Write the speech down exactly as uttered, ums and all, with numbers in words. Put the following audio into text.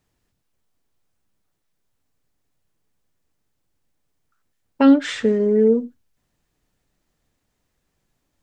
当时